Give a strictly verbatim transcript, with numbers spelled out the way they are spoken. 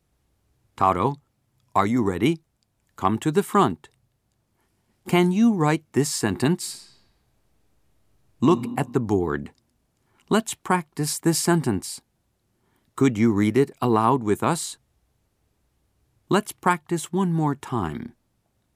Taro, are you ready? Come to the front. Can you write this sentence? Look at the board. Let's practice this sentence. Could you read it aloud with us? Let's practice one more time.